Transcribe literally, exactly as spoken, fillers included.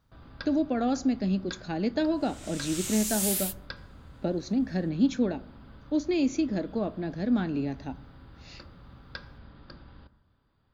तो वो पड़ोस में कहीं कुछ खा लेता होगा और जीवित रहता होगा। पर उसने घर नहीं छोड़ा, उसने इसी घर को अपना घर मान लिया था।